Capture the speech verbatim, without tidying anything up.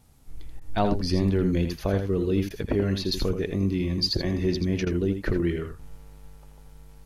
Alexander made five relief appearances for the Indians to end his major league career.